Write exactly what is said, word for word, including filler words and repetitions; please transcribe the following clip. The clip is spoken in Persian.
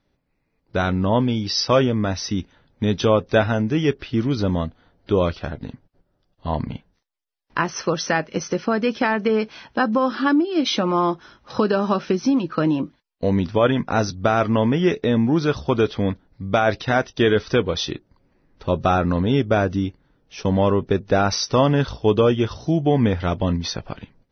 در نام عیسی مسیح نجات دهنده پیروزمان دعا کردیم. آمین. از فرصت استفاده کرده و با همه شما خداحافظی می کنیم. امیدواریم از برنامه امروز خودتون برکت گرفته باشید. تا برنامه بعدی شما رو به دستان خدای خوب و مهربان می سپاریم.